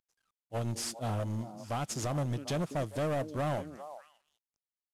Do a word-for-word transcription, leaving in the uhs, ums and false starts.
und ähm, war zusammen mit Jennifer Vera Brown